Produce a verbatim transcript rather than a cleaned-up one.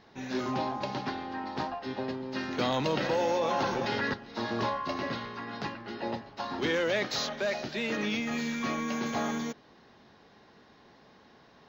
Come aboard, we're expecting you.